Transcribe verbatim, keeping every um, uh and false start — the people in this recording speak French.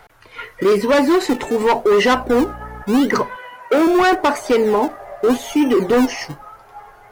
Les oiseaux se trouvant au Japon migrent au moins partiellement au sud d'Honshu.